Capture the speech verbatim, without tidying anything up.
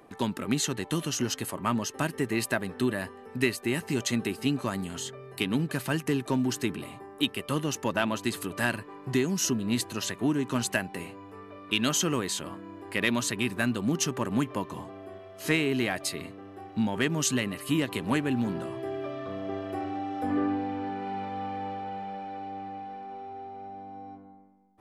El compromiso de todos los que formamos parte de esta aventura desde hace ochenta y cinco años. Que nunca falte el combustible y que todos podamos disfrutar de un suministro seguro y constante. Y no solo eso, queremos seguir dando mucho por muy poco. C L H. Movemos la energía que mueve el mundo.